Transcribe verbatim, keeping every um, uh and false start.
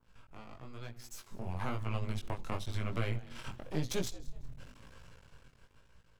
uh, and the next, or however long this podcast is going to be, is just